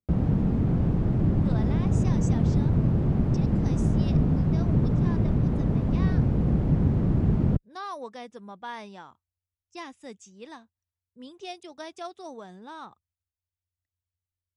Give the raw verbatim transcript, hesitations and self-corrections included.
朵拉笑笑说：“真可惜，你的舞跳得不怎么样。”那我该怎么办呀？亚瑟急了，明天就该交作文了。